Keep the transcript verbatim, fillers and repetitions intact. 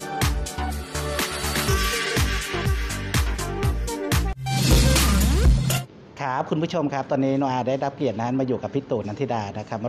ครับคุณผู้ชมครับตอนนี้โนอาได้รับเกียรตินั้นมาอยู่กับพี่ตู่นันทิดานะครับ